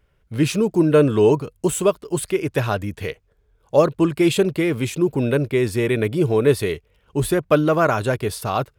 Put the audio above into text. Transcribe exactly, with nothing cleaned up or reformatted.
وشنو کنڈن لوگ اس وقت اس کے اتحادی تھے، اور پُلکیشن کے وشنو کنڈن کے زیر نگین ہونے سے اسے پلّوا راجا کے ساتھ